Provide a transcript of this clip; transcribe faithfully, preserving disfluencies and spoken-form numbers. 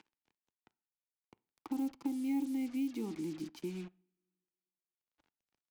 Короткомерное видео для детей.